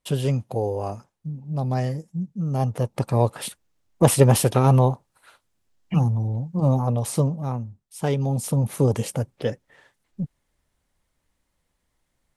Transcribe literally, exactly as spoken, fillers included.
主人公は、名前、なんだったかわか忘れましたが、あの、あの、うん、あの、スン、あのサイモン・スンフーでしたっけ？